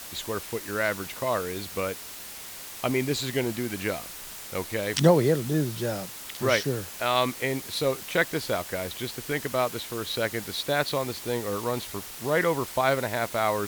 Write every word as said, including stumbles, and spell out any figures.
square foot your average car is, but I mean, this is going to do the job. Okay. No, it'll do the job. For right. Sure. Um, and so check this out, guys. Just to think about this for a second, the stats on this thing are it runs for right over five and a half hours